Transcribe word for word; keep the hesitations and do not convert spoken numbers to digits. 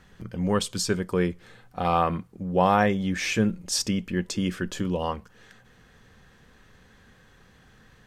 And more specifically, um, why you shouldn't steep your tea for too long.